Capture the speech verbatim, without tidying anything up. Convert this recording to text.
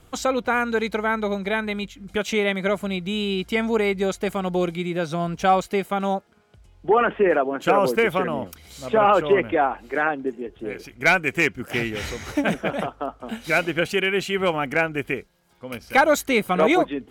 Salutando e ritrovando con grande mic- piacere ai microfoni di T M V Radio Stefano Borghi di DAZN. Ciao Stefano. Buonasera, buonasera. Ciao Stefano. Ciao Cecca, grande piacere. Eh, sì, grande te più che io. Grande piacere reciproco, ma grande te. Come Caro Stefano, io,